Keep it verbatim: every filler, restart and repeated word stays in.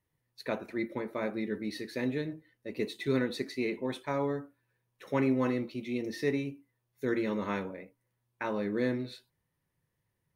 It's got the three point five liter V six engine that gets two hundred sixty-eight horsepower, twenty-one M P G in the city, thirty on the highway. Alloy rims,